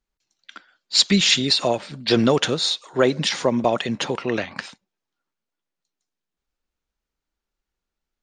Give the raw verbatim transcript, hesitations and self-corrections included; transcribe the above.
Species of "Gymnotus" range from about in total length.